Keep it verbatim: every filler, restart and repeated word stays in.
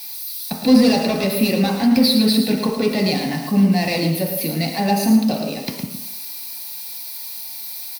Appose la propria firma anche sulla Supercoppa italiana con una realizzazione alla Sampdoria.